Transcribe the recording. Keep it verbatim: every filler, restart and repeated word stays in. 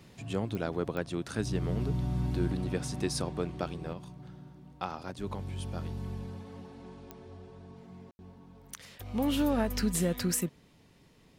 étudiant de la web radio treizième Monde de l'Université Sorbonne Paris-Nord à Radio Campus Paris. Bonjour à toutes et à tous et